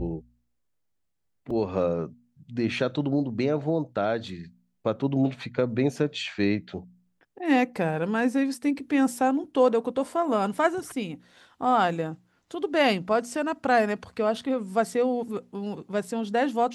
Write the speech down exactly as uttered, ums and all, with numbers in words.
porra, deixar todo mundo bem à vontade, pra todo mundo ficar bem satisfeito. É, cara, mas aí você tem que pensar num todo, é o que eu tô falando. Faz assim, olha, tudo bem, pode ser na praia, né? Porque eu acho que vai ser, o- o- vai ser uns dez votos